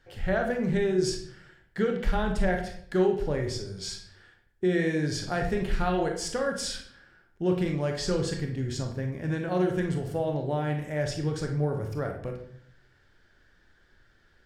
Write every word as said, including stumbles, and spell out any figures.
Having his good contact go places is, I think, how it starts looking like Sosa can do something, and then other things will fall in the line as he looks like more of a threat. But